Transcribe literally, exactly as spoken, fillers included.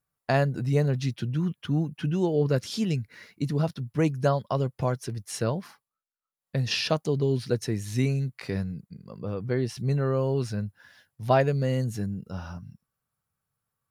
and the energy to do to to do all that healing. It will have to break down other parts of itself and shuttle those, let's say, zinc and uh, various minerals and vitamins and um,